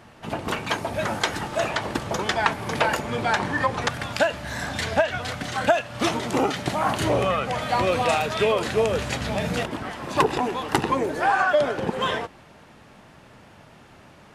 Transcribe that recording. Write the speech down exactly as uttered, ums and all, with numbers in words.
Coming back, coming back, coming back. Here we go. Hey, hey, hey. Good, good, guys. Good, good. Boom, boom, boom.